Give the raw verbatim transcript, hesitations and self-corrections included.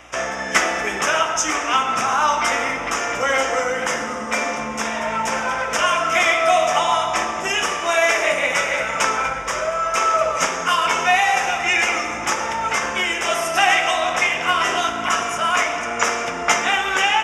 Without you, I'm pouting. Where were you? I can't go on this way. I'm made of you. Either stay or get out of my sight.